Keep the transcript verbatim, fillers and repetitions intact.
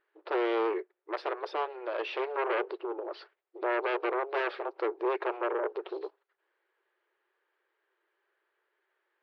ت- مثلا مثلا عشرين مرة قد طوله مثلا. ده ده ده ده في نط قد إيه، كام مرة قد طوله.